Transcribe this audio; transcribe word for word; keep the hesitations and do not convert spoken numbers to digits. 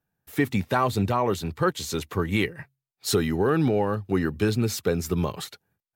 fifty thousand dollars in purchases per year. So you earn more where your business spends the most.